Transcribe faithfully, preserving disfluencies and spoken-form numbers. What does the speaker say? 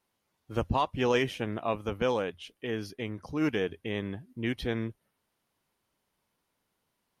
The population of the village is included in Newton.